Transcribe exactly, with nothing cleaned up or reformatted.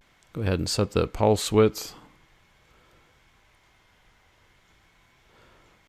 Go ahead and set the pulse width.